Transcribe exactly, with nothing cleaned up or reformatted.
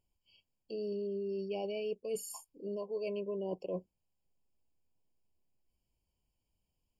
Y ya de ahí pues no jugué ningún otro.